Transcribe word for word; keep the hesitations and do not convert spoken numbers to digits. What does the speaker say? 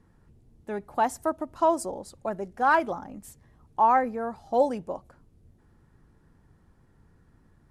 The request for proposals, or the guidelines, are your holy book.